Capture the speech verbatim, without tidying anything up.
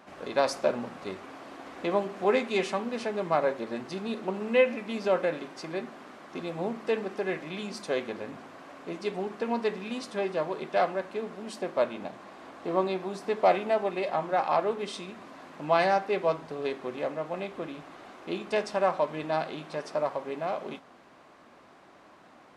এই রাস্তার মধ্যে, এবং পড়ে গিয়ে সঙ্গে সঙ্গে মারা গেলেন। যিনি অন্যের রিলিজ অর্ডার লিখছিলেন তিনি মুহূর্তের ভেতরে রিলিজড হয়ে গেলেন। এই যে মুহূর্তের মধ্যে রিলিজড হয়ে যাব, এটা আমরা কেউ বুঝতে পারি না, এবং এই বুঝতে পারি না বলে আমরা আরও বেশি মায়াতে বদ্ধ হয়ে পড়ি। আমরা মনে করি এইটা ছাড়া হবে না, এইটা ছাড়া হবে না, ওই